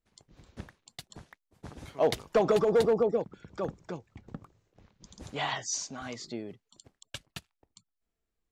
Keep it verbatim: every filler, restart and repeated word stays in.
Oh, go, go, go, go, go, go, go, go, go. Yes, nice, dude.